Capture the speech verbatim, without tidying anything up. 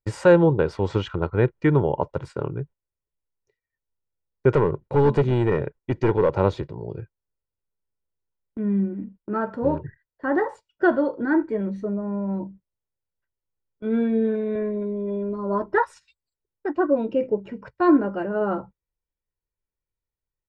実際問題そうするしかなくねっていうのもあったりするのね。で、多分、行動的にね、言ってることは正しいと思うね。うん。まあ、と、うん、正しいかどう、なんていうの、その、うーん、まあ、私が多分結構極端だから、